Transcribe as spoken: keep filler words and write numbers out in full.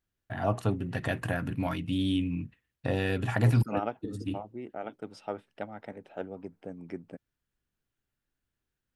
يعني علاقتك بالدكاترة بالمعيدين، آه، بالحاجات اللي بص، انا كلها علاقتي دي. باصحابي علاقتي باصحابي في الجامعه كانت حلوه جدا جدا.